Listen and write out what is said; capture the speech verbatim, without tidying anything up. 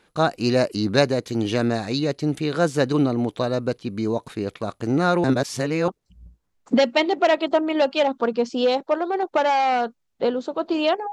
إلى إبادة جماعية في غزة دون المطالبة بوقف إطلاق النار. Depende para qué también lo quieras, porque si es por lo menos para el uso cotidiano.